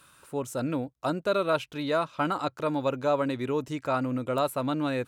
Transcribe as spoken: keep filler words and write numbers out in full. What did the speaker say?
ಫೋರ್ಸನ್ನು ಅಂತಾರಾಷ್ಟ್ರೀಯ ಹಣ ಅಕ್ರಮ ವರ್ಗಾವಣೆ ವಿರೋಧಿ ಕಾನೂನುಗಳ ಸಮನ್ವಯತೆ